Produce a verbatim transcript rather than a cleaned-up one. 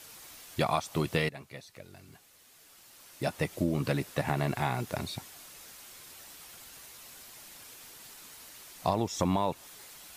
ja astui teidän keskellenne, ja te kuuntelitte hänen ääntänsä. Alussa Malt